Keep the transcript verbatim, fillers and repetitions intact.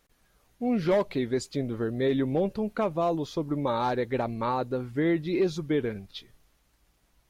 Um jóquei vestindo vermelho monta um cavalo sobre uma área gramada verde exuberante.